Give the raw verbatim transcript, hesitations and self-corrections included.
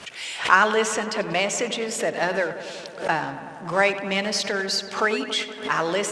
I listen to messages that other um, great ministers preach. I listen